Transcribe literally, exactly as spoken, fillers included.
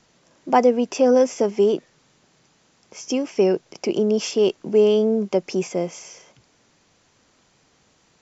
but the retailers surveyed still failed to initiate weighing the pieces